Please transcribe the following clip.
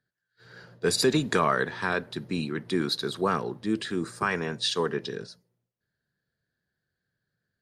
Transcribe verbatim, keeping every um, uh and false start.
The city guard had to be reduced as well due to finance shortages.